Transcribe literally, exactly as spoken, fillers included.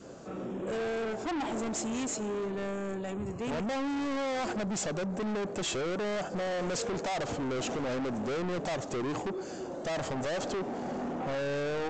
فما حزام سياسي لعماد الدين؟ والله احنا بصدد التشاور، احنا الناس كل تعرف شكون عماد الدين وتعرف تاريخه تعرف نظافته،